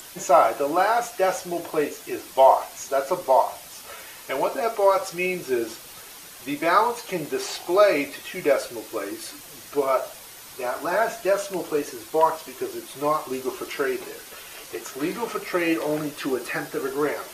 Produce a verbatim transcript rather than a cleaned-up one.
Inside, the last decimal place is bahts. That's a bahts. And what that bahts means is the balance can display to two decimal place, but that last decimal place is bahts because it's not legal for trade there. It's legal for trade only to a tenth of a gram.